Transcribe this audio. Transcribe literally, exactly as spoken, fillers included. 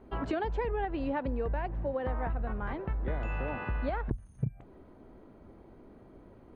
Do you want to trade whatever you have in your bag for whatever I have in mine? Yeah, sure. Yeah?